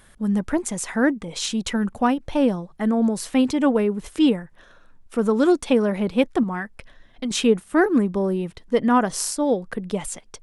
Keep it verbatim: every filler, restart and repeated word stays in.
When the princess heard this, she turned quite pale and almost fainted away with fear, for the little tailor had hit the mark, and she had firmly believed that not a soul could guess it.